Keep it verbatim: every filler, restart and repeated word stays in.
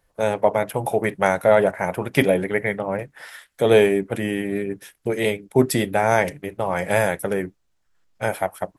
เอ่อประมาณช่วงโควิดมาก็อยากหาธุรกิจอะไรเล็กๆน้อยๆก็เลยพอดีตัวเองพูดจีนได้นิดหน่อยอ่าก็เลยอ่าครับครับ